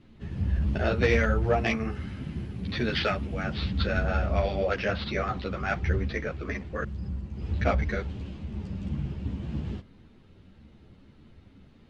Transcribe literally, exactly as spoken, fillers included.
Uh, they are running to the southwest. Uh, I'll adjust you onto them after we take out the main port. Copy, code.